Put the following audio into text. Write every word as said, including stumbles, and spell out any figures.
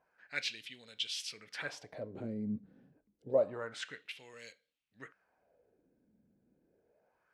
Actually, if you want to just sort of test a campaign, write your own script for it,